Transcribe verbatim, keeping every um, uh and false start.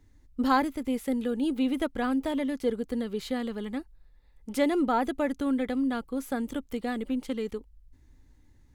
భారతదేశంలోని వివిధ ప్రాంతాలలో జరుగుతున్న విషయాల వలన జనం బాధపడుతూండటం నాకు సంతృప్తిగా అనిపించలేదు.